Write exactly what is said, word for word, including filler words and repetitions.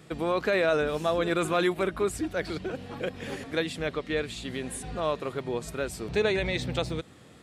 Było okej, okay, ale o mało nie rozwalił perkusji, także graliśmy jako pierwsi, więc no trochę było stresu. Tyle, ile mieliśmy czasu